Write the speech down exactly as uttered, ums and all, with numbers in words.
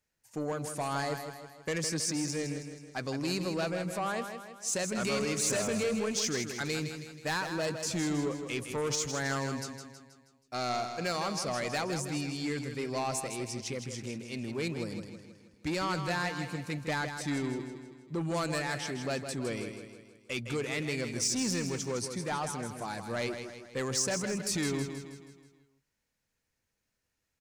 four and five, finished the season, I believe, eleven and five, seven game, seven game win streak. I mean, that led to a first round. Uh, no, I'm sorry. That was the year that they lost the A F C Championship game in New England. Beyond that, you can think back to the one that actually led to a a good ending of the season, which was two thousand five, right? They were seven and two.